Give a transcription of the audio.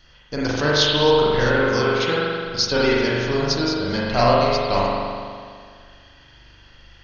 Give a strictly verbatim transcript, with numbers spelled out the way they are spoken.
In the French School of Comparative Literature, the study of influences and mentalities dawned.